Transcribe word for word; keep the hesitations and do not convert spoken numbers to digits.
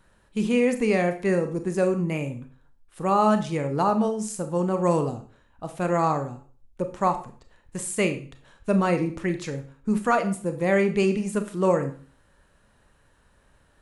He hears the air filled with his own name, Fra Girolamo Savonarola of Ferrara, the prophet, the saint, the mighty preacher, who frightens the very babies of Florence.